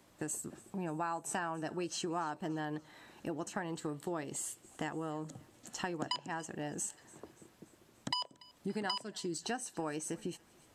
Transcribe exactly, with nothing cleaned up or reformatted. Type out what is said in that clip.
this, you know, wild sound that wakes you up, and then it will turn into a voice that will tell you what the hazard is. You can also choose just voice if you